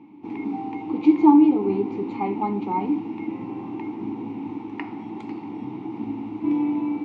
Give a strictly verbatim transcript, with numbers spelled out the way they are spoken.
Could you tell me the way to Tai Hwan Drive?